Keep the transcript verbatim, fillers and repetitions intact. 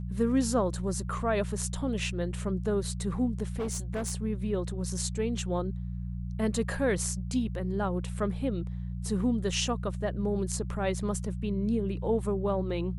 The result was a cry of astonishment from those to whom the face thus revealed was a strange one, and a curse deep and loud from him to whom the shock of that moment's surprise must have been nearly overwhelming.